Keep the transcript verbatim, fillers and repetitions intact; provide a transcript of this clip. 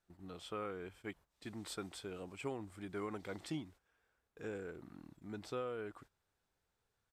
og så øh, fik de den sendt til reparation, fordi det var under garantien. Øh, men så øh, kunne